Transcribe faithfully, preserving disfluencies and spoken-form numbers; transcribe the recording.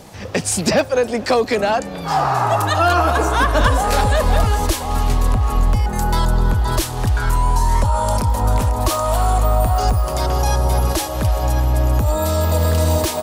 It's definitely coconut.